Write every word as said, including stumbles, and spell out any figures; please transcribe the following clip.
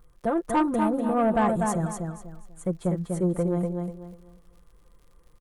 Don't tell me any more about yourself, said Jem soothingly.